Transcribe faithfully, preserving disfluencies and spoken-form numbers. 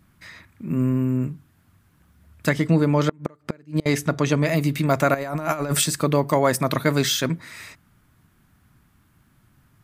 Mm, tak jak mówię, może Brock Purdy nie jest na poziomie M V P Matta Ryana, ale wszystko dookoła jest na trochę wyższym.